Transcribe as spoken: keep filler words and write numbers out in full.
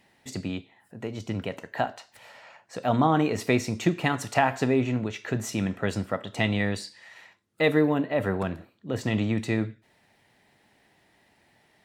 to be that they just didn't get their cut. So El-Mani is facing two counts of tax evasion, which could see him in prison for up to ten years. Everyone, everyone listening to YouTube,